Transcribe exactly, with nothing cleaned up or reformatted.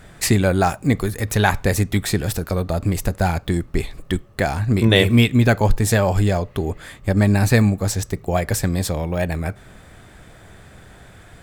yksilöllä, niin kuin, että se lähtee sitten yksilöstä, että katsotaan, että mistä tämä tyyppi tykkää, mi, mi, mitä kohti se ohjautuu, ja mennään sen mukaisesti, kun aikaisemmin se on ollut enemmän.